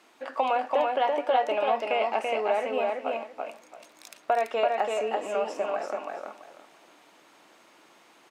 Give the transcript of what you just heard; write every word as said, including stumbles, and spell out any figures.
Como es como este plástico, la tenemos que asegurar bien, bien para que así no se mueva.